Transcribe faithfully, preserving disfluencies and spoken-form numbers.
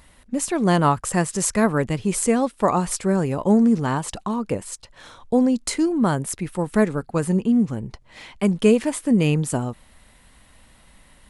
Mister Lennox has discovered that he sailed for Australia only last August, only two months before Frederick was in England, and gave us the names of